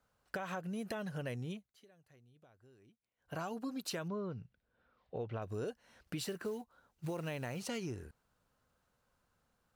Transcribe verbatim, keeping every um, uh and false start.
गाहागनि दान होनायनि थिरांथायनि बागै रावबो मिथियामोन, अब्लाबो बिसोरखौ बरनायनाय जायो।